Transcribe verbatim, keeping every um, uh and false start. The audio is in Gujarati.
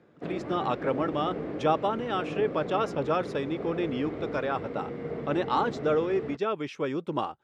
ત્રીસના આક્રમણમાં જાપાને આશરે પચાસ હજાર સૈનિકોને નિયુક્ત કર્યા હતા અને આ જ દળોએ બીજા વિશ્વયુદ્ધમાં